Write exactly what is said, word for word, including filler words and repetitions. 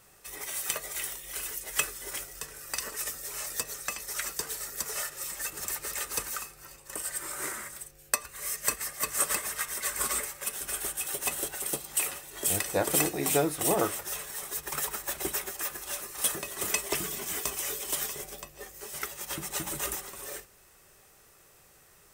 It definitely does work.